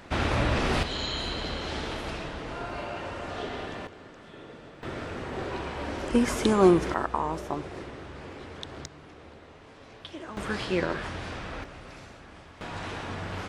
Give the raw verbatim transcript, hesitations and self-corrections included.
These ceilings are awesome. Get over here.